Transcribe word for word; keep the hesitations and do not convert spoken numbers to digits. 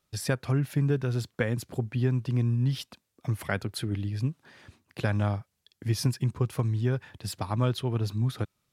sehr toll finde, dass es Bands probieren, Dinge nicht am Freitag zu releasen. Kleiner Wissensinput von mir, das war mal so, aber das muss halt